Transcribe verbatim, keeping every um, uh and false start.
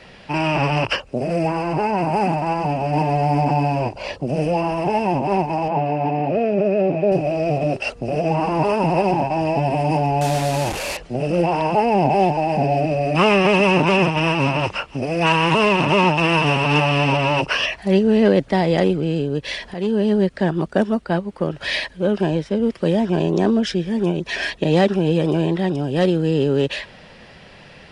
Aliwewe taya aliwewe aliwewe kama kama kabukono rona yeseru twa yanyoye nyamushi yanyoye yanyoye yanyoye ndanyoye aliwewe